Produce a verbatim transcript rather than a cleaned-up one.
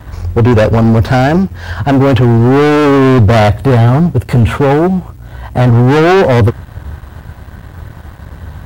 We'll do that one more time. I'm going to roll back down with control and roll all the